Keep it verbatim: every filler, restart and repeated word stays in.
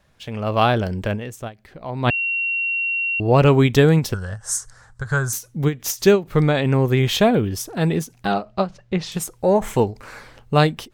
watching Love Island, and it's like, oh my, what are we doing to this? Because we're still promoting all these shows, and it's uh, it's just awful. Like,